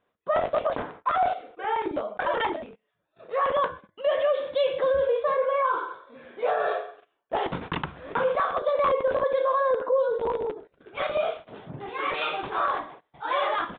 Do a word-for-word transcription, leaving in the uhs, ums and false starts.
Meglio, arrendi. Raga, mi ha giù stick, non mi serve. Mi sta funzionando, sto facendo male al culo. Vieni, vieni. Raga,